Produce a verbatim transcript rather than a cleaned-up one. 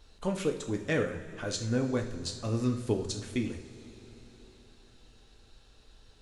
Conflict with error has no weapons other than thought and feeling.